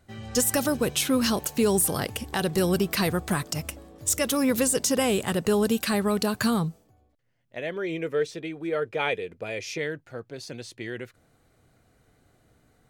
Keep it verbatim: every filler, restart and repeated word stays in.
Discover what true health feels like at Ability Chiropractic. Schedule your visit today at ability chiro dot com. At Emory University, we are guided by a shared purpose and a spirit of